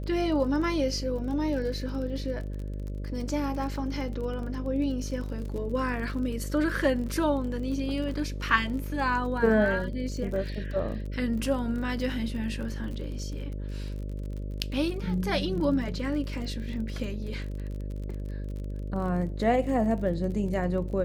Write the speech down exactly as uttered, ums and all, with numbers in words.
对，我妈妈也是，我妈妈有的时候就是可能加拿大放太多了嘛，她会运一些回国，哇，然后每次都是很重的那些，因为都是盘子啊碗啊这些，是的是的，很重，妈妈就很喜欢收藏这些。哎，那在英国买 Jellycat 是不是很便宜？啊、呃、Jellycat 它本身定价就贵